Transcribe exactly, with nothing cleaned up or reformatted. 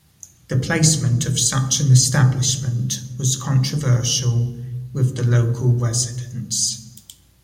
The placement of such an establishment was controversial with the local residents.